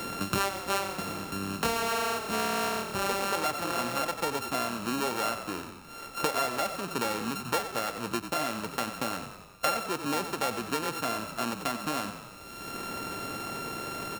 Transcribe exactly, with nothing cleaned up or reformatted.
Most of our beginner songs on the pontoon.